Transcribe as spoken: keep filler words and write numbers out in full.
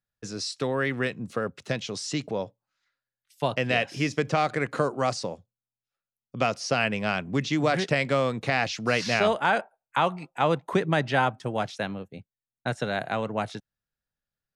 is a story written for a potential sequel. Fuck and yes. that he's been talking to Kurt Russell about signing on. Would you watch Tango and Cash right now? So I, I'll, I would quit my job to watch that movie. That's what I, I would watch it.